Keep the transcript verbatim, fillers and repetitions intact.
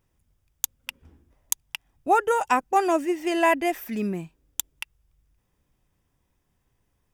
Woɖo akpɔnɔ vivi la ɖe fli me.